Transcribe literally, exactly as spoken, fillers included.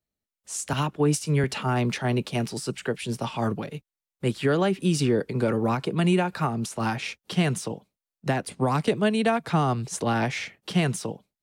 Stop wasting your time trying to cancel subscriptions the hard way. Make your life easier and go to rocketmoney.com slash cancel. That's rocketmoney.com slash cancel.